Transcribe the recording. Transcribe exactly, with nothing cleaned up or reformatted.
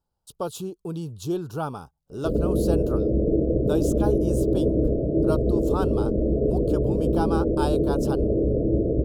त्यसपछि उनी jail drama Lucknow central, the sky is pink र तुफानमा मुख्य भूमिकामा आएका छन्।